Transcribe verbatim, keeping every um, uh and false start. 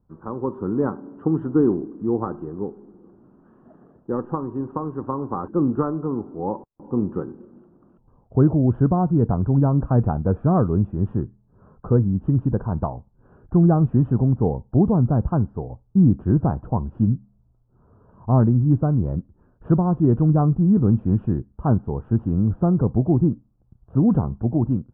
盘活存量，充实队伍，优化结构。要创新方式方法，更专、更活、更准。回顾十八届党中央开展的十二轮巡视，可以清晰地看到，中央巡视工作不断在探索，一直在创新。二零一三年，十八届中央第一轮巡视探索实行三个不固定：组长不固定、